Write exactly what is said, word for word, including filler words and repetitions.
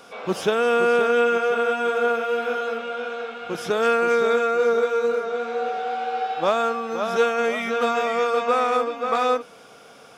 حسین حسین من زینبم من